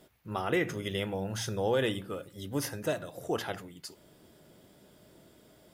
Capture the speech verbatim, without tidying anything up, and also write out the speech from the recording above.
马列主义联盟是挪威的一个已不存在的霍查主义组。